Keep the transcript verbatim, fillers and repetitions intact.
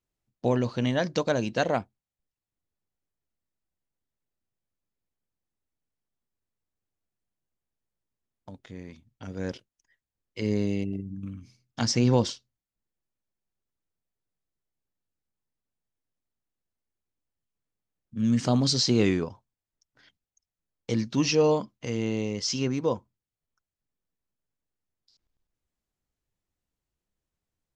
Por lo general toca la guitarra. Ok, a ver. Eh, ah, seguís vos. Mi famoso sigue vivo. ¿El tuyo eh, sigue vivo?